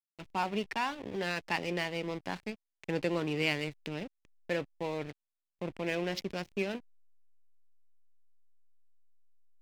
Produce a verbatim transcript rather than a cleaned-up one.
fábrica, una cadena de montaje, que no tengo ni idea de esto, ¿eh? Pero por, por poner una situación,